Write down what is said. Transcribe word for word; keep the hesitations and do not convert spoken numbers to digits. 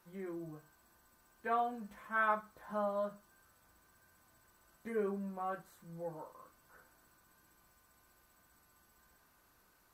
you don't have to do much work.